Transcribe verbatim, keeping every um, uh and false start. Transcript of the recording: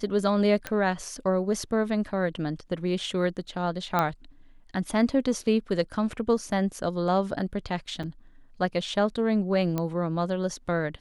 it was only a caress or a whisper of encouragement that reassured the childish heart, and sent her to sleep with a comfortable sense of love and protection, like a sheltering wing over a motherless bird.